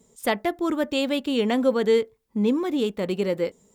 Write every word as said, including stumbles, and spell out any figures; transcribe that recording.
சட்டப்பூர்வ தேவைக்கு இணங்குவது நிம்மதியைத் தருகிறது.